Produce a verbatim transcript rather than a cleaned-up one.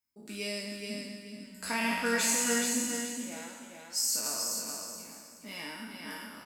be a kind of person. Yeah, yeah. So, yeah, yeah.